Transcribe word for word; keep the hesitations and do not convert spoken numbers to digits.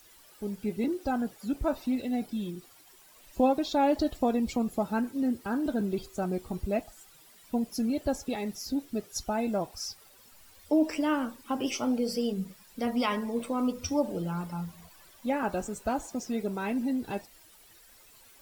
und gewinnt damit super viel Energie. Vorgeschaltet vor dem schon vorhandenen anderen Lichtsammelkomplex funktioniert das wie ein Zug mit zwei Loks. Oh klar, habe ich schon gesehen. Da wie ein Motor mit Turbolader. Ja, das ist das, was wir gemeinhin als